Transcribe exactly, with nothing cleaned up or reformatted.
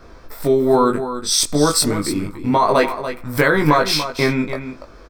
forward sports movie, mo- like like very much in